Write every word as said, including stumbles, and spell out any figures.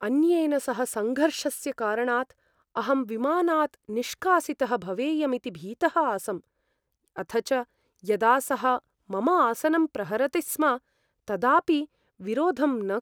अन्येन सह सङ्घर्षस्य कारणात् अहं विमानात् निष्कासितः भवेयमिति भीतः आसम्, अथ च यदा सः मम आसनं प्रहरति स्म तदापि विरोधं न